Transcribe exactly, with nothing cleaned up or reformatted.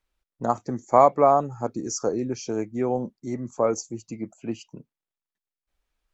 Nach dem Fahrplan hat die israelische Regierung ebenfalls wichtige Pflichten.